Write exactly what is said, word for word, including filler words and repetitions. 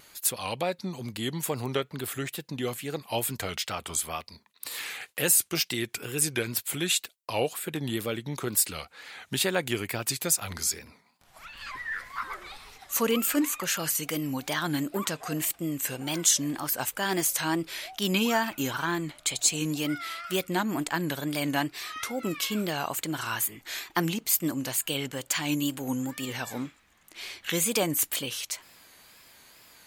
zu arbeiten, umgeben von hunderten Geflüchteten, die auf ihren Aufenthaltsstatus warten. Es besteht Residenzpflicht auch für den jeweiligen Künstler. Michaela Giericke hat sich das angesehen. Vor den fünfgeschossigen, modernen Unterkünften für Menschen aus Afghanistan, Guinea, Iran, Tschetschenien, Vietnam und anderen Ländern toben Kinder auf dem Rasen, am liebsten um das gelbe Tiny-Wohnmobil herum. Residenzpflicht.